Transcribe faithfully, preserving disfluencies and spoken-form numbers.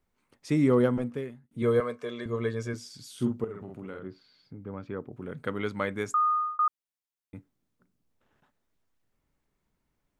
Sí, y obviamente, y obviamente el League of Legends es súper popular, es demasiado popular. En cambio, el Smite es...